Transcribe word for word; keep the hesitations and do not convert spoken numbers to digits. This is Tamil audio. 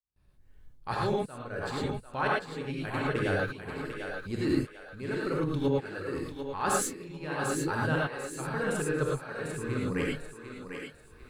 அஹோம் சாம்ராஜ்யம் பாட்சியை அடிப்படையாகி இது நிலப்பிரபுத்துவம் அல்லது ஆசிரிய அரசு அல்லாத சமண செலுத்தப்பட்ட தொழில்முறை.